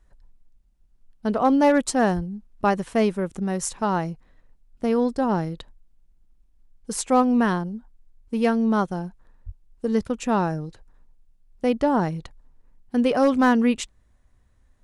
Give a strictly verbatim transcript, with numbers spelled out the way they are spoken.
And on their return, by the favour of the Most High, they all died. The strong man, the young mother, the little child, they died, and the old man reached